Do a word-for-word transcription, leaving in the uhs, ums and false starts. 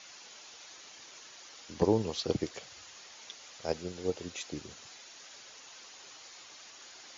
бруно сафик один два три четыре